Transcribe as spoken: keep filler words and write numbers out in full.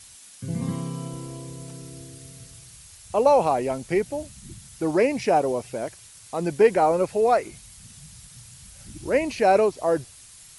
Aloha, young people. The rain shadow effect on the Big Island of Hawaii. Rain shadows are